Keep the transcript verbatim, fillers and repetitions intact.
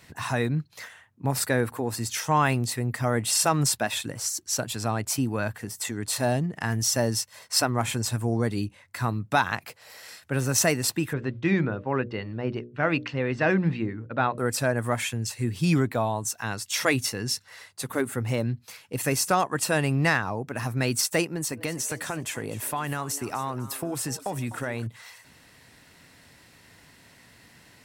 home. Moscow, of course, is trying to encourage some specialists, such as I T workers, to return and says some Russians have already come back. But as I say, the Speaker of the Duma, Volodin, made it very clear his own view about the return of Russians who he regards as traitors. To quote from him, if they start returning now but have made statements against the country and finance the armed forces of Ukraine,